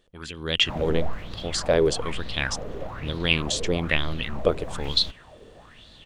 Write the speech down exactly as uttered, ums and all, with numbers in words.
It was a wretched morning. The whole sky was overcast, and the rain streamed down in bucketfuls.